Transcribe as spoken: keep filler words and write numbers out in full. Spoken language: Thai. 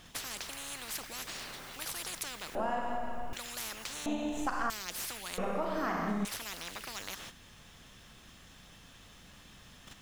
ค่ะที่นี่รู้สึกว่าไม่ค่อยได้เจอแบบว่าโรงแรมที่สะอาดสวยแล้วก็หาดดีขนาดนี้มาก่อนเลย